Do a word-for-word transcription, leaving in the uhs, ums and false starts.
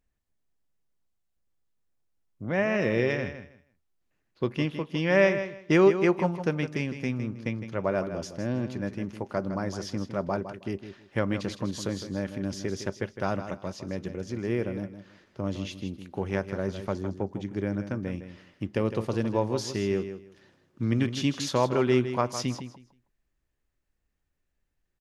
É, é. Pouquinho, pouquinho. É, eu, eu como também tenho, tenho, tenho trabalhado bastante, né? Tenho focado mais assim no trabalho, porque realmente as condições, né, financeiras se apertaram para a classe média brasileira, né? Então a gente tem que correr atrás de fazer um pouco de grana também. Então eu estou fazendo igual você. Eu, um minutinho que sobra, eu leio quatro, cinco